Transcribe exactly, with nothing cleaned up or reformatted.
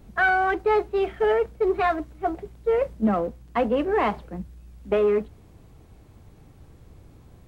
Oh, does she hurt and have a temperature? No, I gave her aspirin. Bayard.